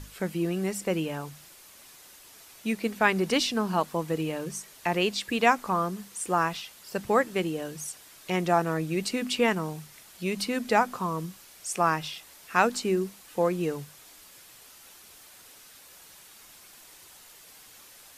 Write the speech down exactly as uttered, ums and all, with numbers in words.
for viewing this video. You can find additional helpful videos at h p dot com slash support videos and on our YouTube channel, youtube dot com slash how to for you.